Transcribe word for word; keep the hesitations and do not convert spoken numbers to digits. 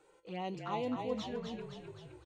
And I unfortunately